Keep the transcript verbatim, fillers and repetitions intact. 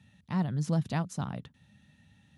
Adam is left outside.